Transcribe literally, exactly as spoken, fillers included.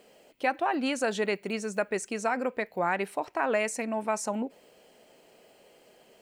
que atualiza as diretrizes da pesquisa agropecuária e fortalece a inovação no